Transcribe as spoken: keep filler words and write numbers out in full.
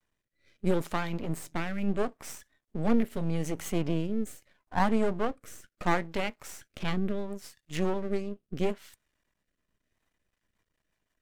You'll find inspiring books, wonderful music C Ds, audiobooks, card decks, candles, jewelry, gifts.